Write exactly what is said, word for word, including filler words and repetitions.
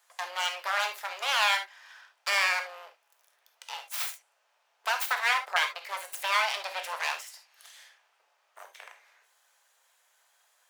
And then going from there, um, it's, that's the hard part because it's very individualist. Okay.